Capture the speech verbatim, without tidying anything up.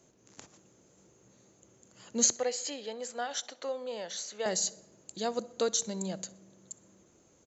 Ну спроси, я не знаю, что ты умеешь, связь. Я вот точно нет.